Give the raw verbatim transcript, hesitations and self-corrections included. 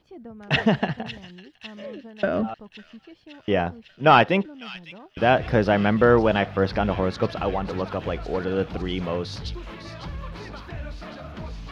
Oh. Yeah. No, I think that because I remember when I first got into horoscopes, I wanted to look up like what are the three most